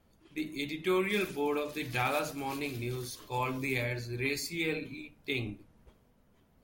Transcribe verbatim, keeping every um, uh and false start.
The editorial board of the "Dallas Morning News" called the ads "racially tinged".